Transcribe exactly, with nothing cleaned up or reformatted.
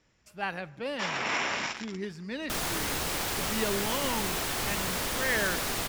that have been to his ministry to be alone and in prayer